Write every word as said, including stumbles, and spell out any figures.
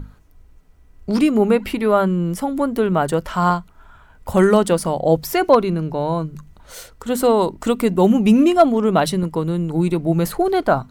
우리 몸에 필요한 성분들마저 다 걸러져서 없애버리는 건, 그래서 그렇게 너무 밍밍한 물을 마시는 거는 오히려 몸에 손해다